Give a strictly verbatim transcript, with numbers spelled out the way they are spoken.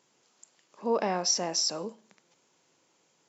Who else says so?